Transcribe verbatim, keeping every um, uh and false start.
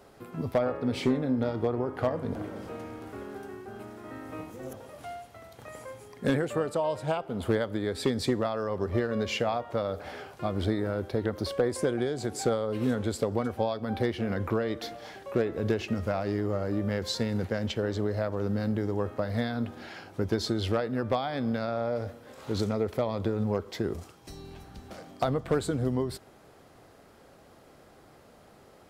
We'll fire up the machine and uh, go to work carving. And here's where it all happens. We have the uh, C N C router over here in the shop, uh, obviously uh, taking up the space that it is. It's uh, you know, just a wonderful augmentation and a great, great addition of value. Uh, you may have seen the bench areas that we have where the men do the work by hand, but this is right nearby, and uh, there's another fellow doing work too. I'm a person who moves